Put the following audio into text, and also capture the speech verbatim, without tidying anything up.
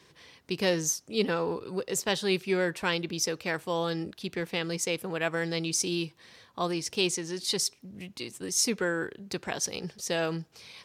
because, you know, especially if you're trying to be so careful and keep your family safe and whatever, and then you see all these cases, it's just it's super depressing. So